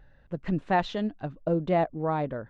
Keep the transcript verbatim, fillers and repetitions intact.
The Confession of Odette Ryder.